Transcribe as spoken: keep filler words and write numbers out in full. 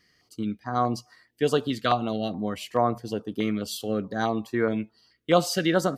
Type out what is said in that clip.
fifteen pounds. Feels like he's gotten a lot more strong. Feels like the game has slowed down to him. He also said he doesn't